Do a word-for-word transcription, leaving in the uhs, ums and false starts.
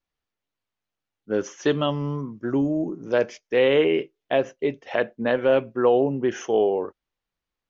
The simum blew that day as it had never blown before.